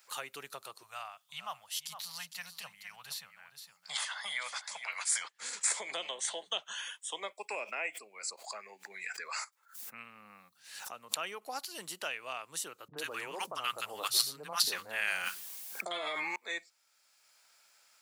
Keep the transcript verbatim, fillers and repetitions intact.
買い取り価格が今も引き続いてるっていうのも異様ですよね。異様だと思いますよ。そんなの、そんなそんなことはないと思いますよ、他の分野では。うん、あの太陽光発電自体はむしろ例えばヨーロッパなんかの方が進んでますよね。あえ